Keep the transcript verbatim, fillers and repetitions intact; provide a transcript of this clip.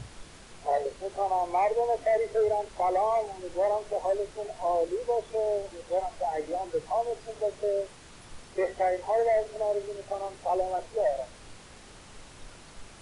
خواهش میکنم. مردم تاریخ ایران سلام، امیدوارم که حالتون عالی باشه، امیدوارم که ایام به کامتون باشه. بهترین های رو از این آرزو میکنم. سلامتی آرام.